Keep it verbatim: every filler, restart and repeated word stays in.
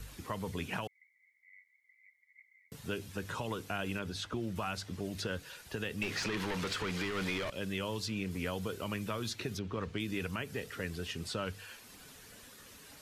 probably help the the college, uh, you know, the school basketball to, to that next level in between there and the and the Aussie N B L. But I mean, those kids have got to be there to make that transition. So